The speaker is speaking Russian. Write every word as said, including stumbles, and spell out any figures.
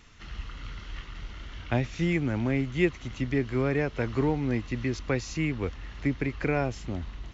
афина мои детки тебе говорят огромное тебе спасибо ты прекрасна